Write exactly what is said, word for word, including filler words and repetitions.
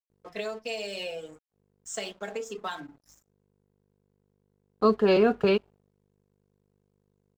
creo que seis participantes. Ok, ok.